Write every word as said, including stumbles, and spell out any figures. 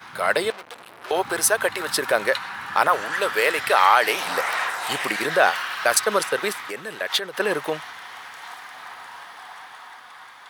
கடையை மட்டும் இவ்வளோ பெருசா கட்டி வச்சிருக்காங்க, ஆனா உள்ள வேலைக்கு ஆளே இல்லை. இப்படி இருந்தா கஸ்டமர் சர்வீஸ் என்ன லட்சணத்துல இருக்கும்?